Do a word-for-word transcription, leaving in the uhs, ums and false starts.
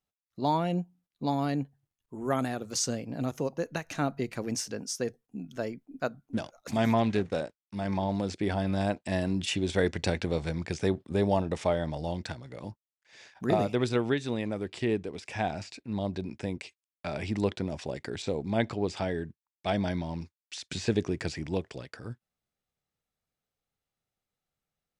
line, line, run out of the scene. And I thought that that can't be a coincidence. They, they, uh, no, my mom did that. My mom was behind that, and she was very protective of him because they, they wanted to fire him a long time ago. Really? Uh, there was originally another kid that was cast, and mom didn't think uh, he looked enough like her. So Michael was hired by my mom specifically because he looked like her.